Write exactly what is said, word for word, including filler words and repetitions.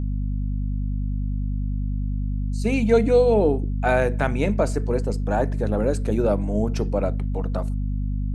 Sí, yo, yo eh, también pasé por estas prácticas. La verdad es que ayuda mucho para tu portafolio